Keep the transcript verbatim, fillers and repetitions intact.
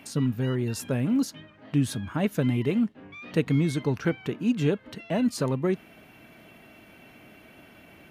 some various things, do some hyphenating, take a musical trip to Egypt, and celebrate